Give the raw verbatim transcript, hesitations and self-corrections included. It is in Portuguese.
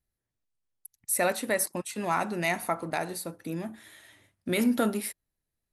Se ela tivesse continuado, né, a faculdade, a sua prima, mesmo estando